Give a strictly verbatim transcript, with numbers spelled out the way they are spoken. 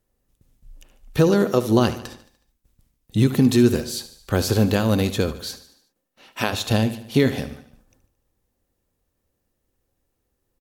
Pillar of light. You can do this, President Alan H. Oaks. Hashtag hear him.